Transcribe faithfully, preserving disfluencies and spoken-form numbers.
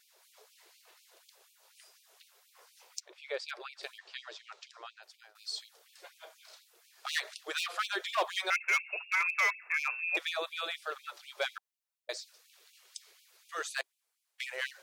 If you guys have lights on your cameras, you want to turn them on, that's fine. Okay, without further ado, I'll bring up availability for the month of November. Guys, first thing, here.